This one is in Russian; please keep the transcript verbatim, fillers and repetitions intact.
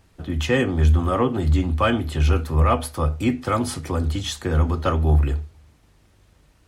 Отвечаем Международный день памяти жертв рабства и трансатлантической работорговли.